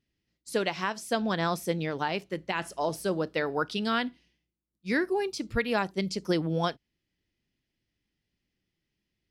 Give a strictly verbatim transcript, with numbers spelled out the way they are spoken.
So to have someone else in your life that that's also what they're working on, you're going to pretty authentically want